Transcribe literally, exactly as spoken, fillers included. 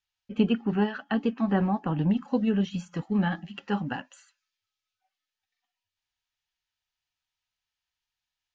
Il a été découvert indépendamment par le microbiologiste roumain Victor Babs.